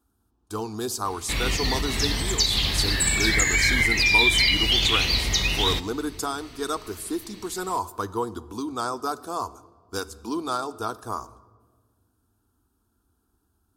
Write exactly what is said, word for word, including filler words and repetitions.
Don't miss our special Mother's Day deals. Save big on the season's most beautiful trends. For a limited time, get up to fifty percent off by going to Blue Nile dot com. That's Blue Nile dot com.